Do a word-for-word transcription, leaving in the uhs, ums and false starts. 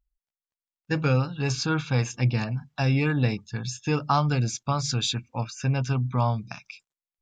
The bill resurfaced again a year later, still under the sponsorship of Senator Brownback.